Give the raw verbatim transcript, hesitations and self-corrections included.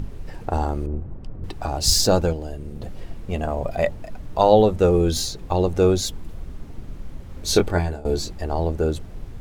um, uh, Sutherland, you know, I, all of those, all of those sopranos and all of those